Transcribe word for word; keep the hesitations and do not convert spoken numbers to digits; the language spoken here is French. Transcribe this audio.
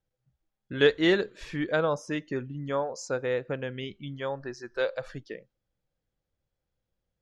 Le il fut annoncé que l'union serait renommée Union des États africains.